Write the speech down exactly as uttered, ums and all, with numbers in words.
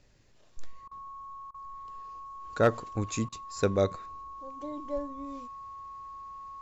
как учить собак